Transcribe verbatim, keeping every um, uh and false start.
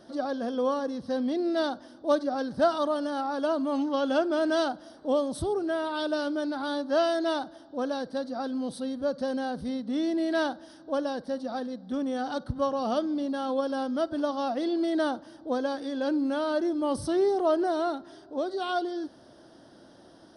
واجعلها الوارث منا واجعل ثأرنا على من ظلمنا وانصرنا على من عادانا ولا تجعل مصيبتنا في ديننا ولا تجعل الدنيا أكبر همنا ولا مبلغ علمنا ولا إلى النار مصيرنا واجعل